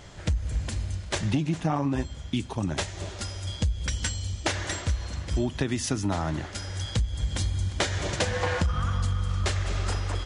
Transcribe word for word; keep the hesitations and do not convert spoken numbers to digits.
Digitalne ikone. Putevi saznanja.